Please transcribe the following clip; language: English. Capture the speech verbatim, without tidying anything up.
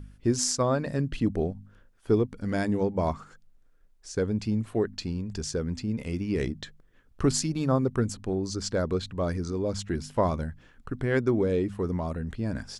His son and pupil, Philipp Emanuel Bach, seventeen fourteen to seventeen eighty-eight, proceeding on the principles established by his illustrious father, prepared the way for the modern pianist.